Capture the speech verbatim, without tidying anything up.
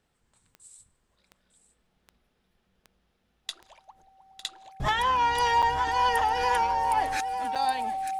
I'm dying.